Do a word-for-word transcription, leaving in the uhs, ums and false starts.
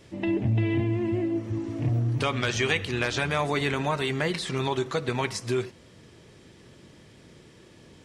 Tom m'a juré qu'il n'a jamais envoyé le moindre email sous le nom de code de Maurice deux.